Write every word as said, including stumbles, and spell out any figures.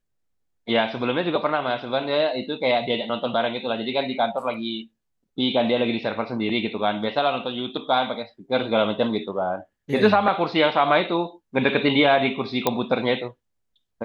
Ya sebelumnya juga pernah mas, sebenarnya itu kayak diajak nonton bareng gitu lah. Jadi kan di kantor lagi, di kan dia lagi di server sendiri gitu kan. Biasalah nonton YouTube kan, pakai speaker segala macam gitu kan. Iya, Itu iya. sama kursi yang sama itu, ngedeketin dia di kursi komputernya itu.